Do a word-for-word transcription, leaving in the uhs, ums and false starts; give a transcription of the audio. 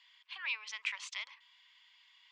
Henry was interested.